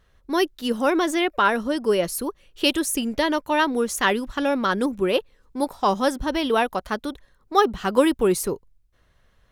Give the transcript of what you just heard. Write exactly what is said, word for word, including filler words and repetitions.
মই কিহৰ মাজেৰে পাৰ হৈ গৈ আছো সেইটো চিন্তা নকৰা মোৰ চাৰিওফালৰ মানুহবোৰে মোক সহজভাৱে লোৱাৰ কথাটোত মই ভাগৰি পৰিছোঁ।